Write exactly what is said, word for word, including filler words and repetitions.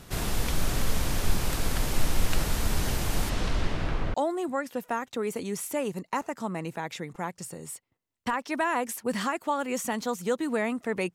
Only works with factories that use safe and ethical manufacturing practices. Pack your bags with high-quality essentials you'll be wearing for vacation.